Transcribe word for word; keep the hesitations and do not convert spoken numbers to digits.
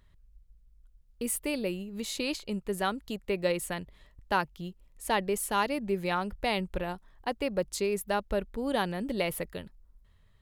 ਇਸਦੇ ਲਈ ਵਿਸ਼ੇਸ਼ ਇੰਤਜ਼ਾਮ ਕੀਤੇ ਗਏ ਸਨ ਤਾਂ ਕਿ ਸਾਡੇ ਸਾਰੇ ਦਿੱਵਯਾਂਗ ਭੈਣ ਭਰਾ ਅਤੇ ਬੱਚੇ ਇਸਦਾ ਭਰਪੂਰ ਆਨੰਦ ਲੈ ਸਕਣ।